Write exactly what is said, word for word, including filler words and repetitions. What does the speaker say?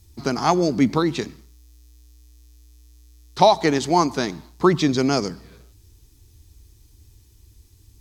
then I won't be preaching. Talking is one thing, preaching's another.